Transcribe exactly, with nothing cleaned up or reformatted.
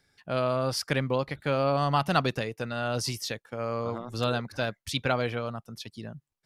Scramble, jak máte nabitej ten zítřek, Aha, vzhledem k té přípravě, že jo, na ten třetí den.